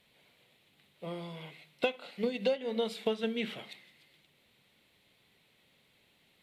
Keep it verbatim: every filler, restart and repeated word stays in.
Так, ну и далее у нас фаза мифа.